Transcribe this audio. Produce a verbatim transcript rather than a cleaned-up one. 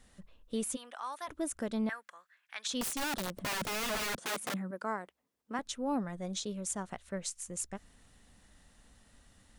He seemed all that was good and noble, and she soon gave him a very warm place in her regard, much warmer than she herself at first suspected.